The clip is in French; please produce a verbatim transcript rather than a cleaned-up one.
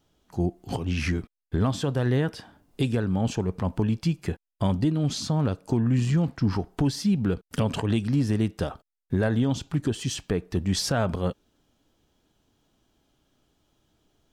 religieux. Lanceur d'alerte également sur le plan politique, en dénonçant la collusion toujours possible entre l'Église et l'État, l'alliance plus que suspecte du sabre